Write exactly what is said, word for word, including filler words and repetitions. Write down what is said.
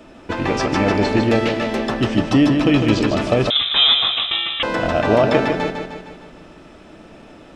If you got something out of this video, if you did, please visit my Facebook, uh, like it,